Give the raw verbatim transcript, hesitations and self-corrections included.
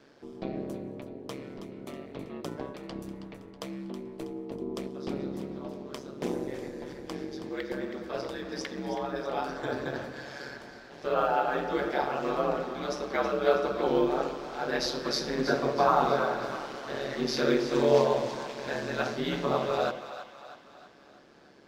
Sicuramente un puzzle di testimone tra, tra i due casi, no? In questo caso di Alta Colla, adesso presidente papà, eh, inserito eh, nella FIFA.